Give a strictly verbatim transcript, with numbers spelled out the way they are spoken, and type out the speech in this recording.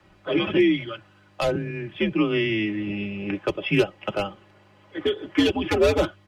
¿A dónde iban? Al centro de, de discapacidad, acá. ¿Queda muy cerca de acá?